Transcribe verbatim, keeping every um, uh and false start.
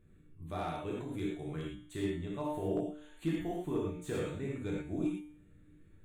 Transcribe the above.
Và với công việc của mình trên những góc phố khiến phố phường trở nên gần gũi.